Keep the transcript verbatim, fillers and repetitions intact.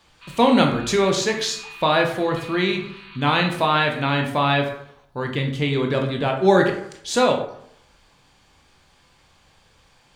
Phone number two oh six, five four three, nine five nine five, or again, K U O W dot org. So,